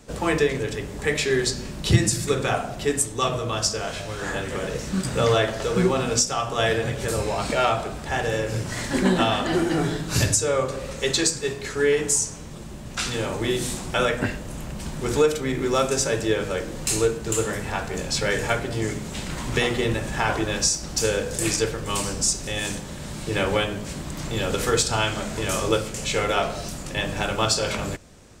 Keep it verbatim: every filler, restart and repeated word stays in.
Pointing, they're taking pictures. Kids flip out. Kids love the mustache more than anybody. They'll like they'll be one at a stoplight, and a kid will walk up and pet it. And, um, and so it just it creates, you know, we I like with Lyft we we love this idea of like li delivering happiness, right? How can you bake in happiness to these different moments? And you know when you know the first time you know a Lyft showed up and had a mustache on the